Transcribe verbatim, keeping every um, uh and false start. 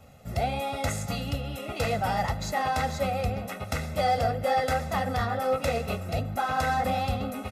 Lestie var akşarje, galor galor tarnalo vieget mekbare.